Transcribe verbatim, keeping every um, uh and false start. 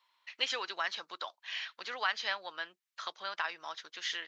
那些我就完全不懂，我就是完全我们和朋友打羽毛球就是